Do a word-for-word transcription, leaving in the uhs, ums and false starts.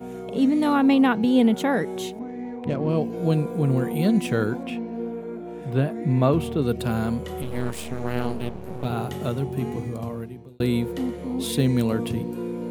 even though I may not be in a church. Yeah, well, when, when we're in church, that most of the time you're surrounded by other people who already believe similar to you.